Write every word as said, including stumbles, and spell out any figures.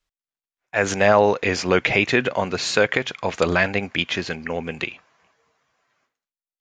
Asnelles is located on the circuit of the landing beaches in Normandy.